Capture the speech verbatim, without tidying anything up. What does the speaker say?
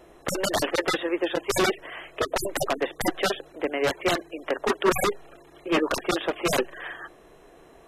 También el Centro de Servicios Sociales, que cuenta con despachos de mediación intercultural y educación social,